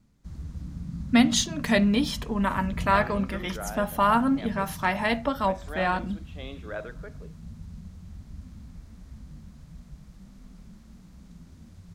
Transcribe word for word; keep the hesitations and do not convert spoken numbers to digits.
Menschen können nicht ohne Anklage und Gerichtsverfahren ihrer Freiheit beraubt werden.